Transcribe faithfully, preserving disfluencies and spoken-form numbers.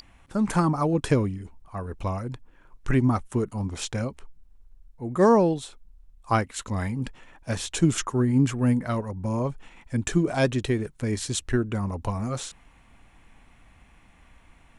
"Sometime I will tell you," I replied, putting my foot on the step. "Oh, girls!" I exclaimed, as two screams rang out above and two agitated faces peered down upon us.